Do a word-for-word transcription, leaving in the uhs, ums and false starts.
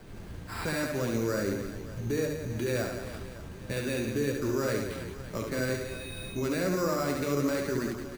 sampling rate, bit depth, and then bit rate, okay? Whenever I go to make a recording,